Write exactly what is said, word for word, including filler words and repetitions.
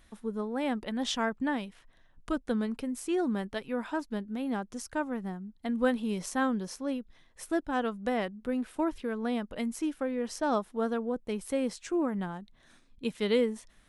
with a lamp and a sharp knife. Put them in concealment that your husband may not discover them. And when he is sound asleep, slip out of bed, bring forth your lamp, and see for yourself whether what they say is true or not. If it is,